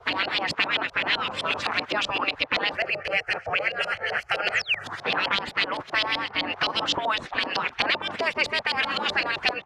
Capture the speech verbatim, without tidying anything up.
Cuando estaba en la parada, los servicios municipales de limpieza fueron las tablas y ahora esta luz en todo su esplendor. Tenemos diecisiete grados de la